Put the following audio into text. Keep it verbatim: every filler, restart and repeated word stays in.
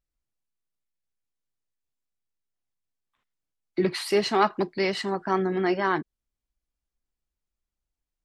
Lüks yaşamak mutlu yaşamak anlamına gelmiyor.